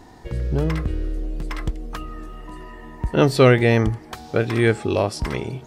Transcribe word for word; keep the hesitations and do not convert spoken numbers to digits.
No? I'm sorry, game, but you have lost me.